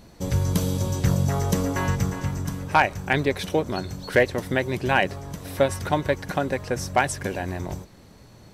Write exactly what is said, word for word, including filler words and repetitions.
Hi, I'm Dirk Strothmann, creator of Magnic Lite, first compact contactless bicycle dynamo.